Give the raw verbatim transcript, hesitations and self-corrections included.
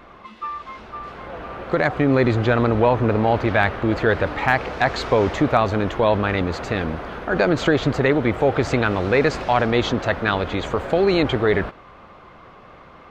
Good afternoon, ladies and gentlemen. Welcome to the Multivac booth here at the PACK Expo two thousand twelve. My name is Tim. Our demonstration today will be focusing on the latest automation technologies for fully integrated